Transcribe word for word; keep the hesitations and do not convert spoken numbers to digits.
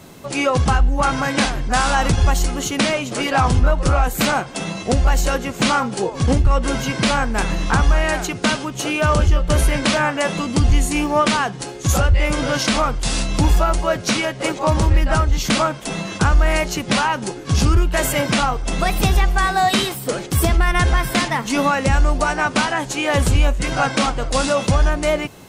que eu pago amanhã. Na larica, pastel do chinês vira o meu croissant. Um pastel de frango, um caldo de cana. Amanhã te pago, tia, hoje eu tô sem grana. É tudo desenrolado, só tenho dois contos. Por favor, tia, tem como me dar um desconto? Amanhã te pago, juro que é sem falta. Você já falou isso semana passada. De rolê no Guanabara, a tiazinha fica tonta. Quando eu vou na América